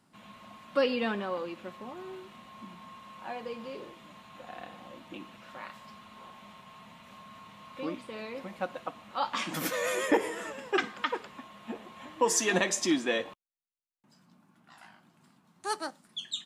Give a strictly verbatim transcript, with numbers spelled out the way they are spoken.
But you don't know what we perform? Or they do? Uh, I think. Crap. Can we, can we cut that up? Oh. We'll see you next Tuesday.